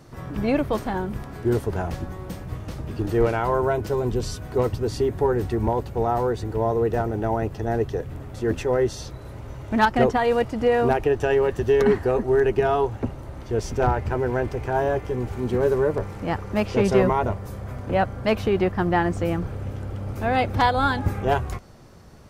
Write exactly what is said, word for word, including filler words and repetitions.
Beautiful town. Beautiful town. You can do an hour rental and just go up to the seaport or do multiple hours and go all the way down to Noank, Connecticut. It's your choice. We're not going to tell you what to do. We're not going to tell you what to do, go where to go. Just uh, come and rent a kayak and enjoy the river. Yeah, make sure That's you do. That's our motto. Yep, make sure you do come down and see him. All right, paddle on. Yeah.